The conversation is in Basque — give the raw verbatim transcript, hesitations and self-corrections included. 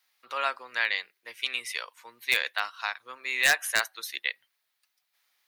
Antolakundearen definizio, funtzio eta jardunbideak zehaztu ziren.